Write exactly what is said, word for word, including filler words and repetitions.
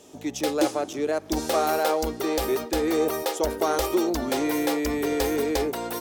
que te leva direto para um D V T, só faz doer.